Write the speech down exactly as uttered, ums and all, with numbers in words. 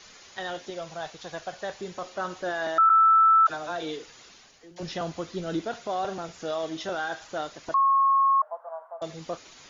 N F T compressi, cioè se per te è più importante magari non c'è un pochino di performance o viceversa, se per te è tanto importante